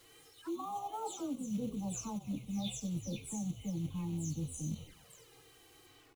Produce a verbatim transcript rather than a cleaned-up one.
Small is a bit of a pattern connecting to time and distance.